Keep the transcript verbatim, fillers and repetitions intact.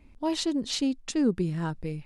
Why shouldn't she too be happy?